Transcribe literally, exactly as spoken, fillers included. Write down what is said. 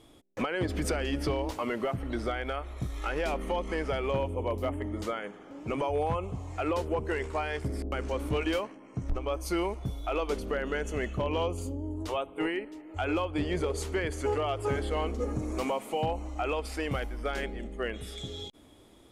My name is Peter Ito. I'm a graphic designer, and here are four things I love about graphic design. Number one, I love working with clients to see my portfolio. Number two, I love experimenting with colors. Number three, I love the use of space to draw attention. Number four, I love seeing my design in print.